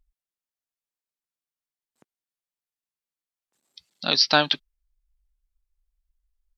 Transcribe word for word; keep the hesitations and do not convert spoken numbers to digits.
Now it's time to